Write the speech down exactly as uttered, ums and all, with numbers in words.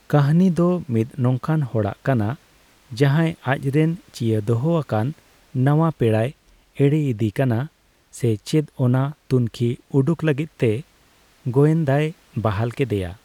ᱠᱟᱹᱦᱱᱤ ᱫᱚ ᱢᱤᱫ ᱱᱚᱝᱠᱟᱱ ᱦᱚᱲᱟᱜ ᱠᱟᱱᱟ ᱡᱟᱦᱟᱸᱭ ᱟᱡᱨᱮᱱ ᱪᱤᱭᱟᱹ ᱫᱚᱦᱚ ᱟᱠᱟᱱ ᱱᱟᱣᱟ ᱯᱮᱲᱟᱭ ᱮᱲᱮ ᱤᱫᱤ ᱠᱟᱱᱟ ᱥᱮ ᱪᱮᱫ ᱚᱱᱟ ᱛᱩᱱᱠᱷᱤ ᱩᱰᱩᱠ ᱞᱟᱹᱜᱤᱫ ᱛᱮ ᱜᱳᱭᱮᱱᱫᱟᱭ ᱵᱟᱦᱟᱞ ᱠᱮᱫᱮᱭᱟ ᱾